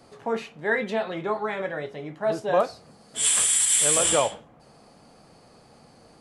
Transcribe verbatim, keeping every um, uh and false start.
Push very gently. You don't ram it or anything. You press this. this. And let go.